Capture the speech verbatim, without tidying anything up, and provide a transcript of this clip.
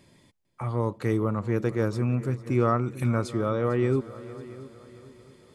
Ah, ok, bueno, fíjate que hacen un festival en la ciudad de Valledupar